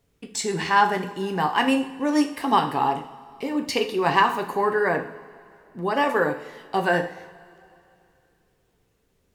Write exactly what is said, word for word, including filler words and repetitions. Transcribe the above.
to have an email. I mean, really, come on, God. It would take you a half a quarter, a whatever, of a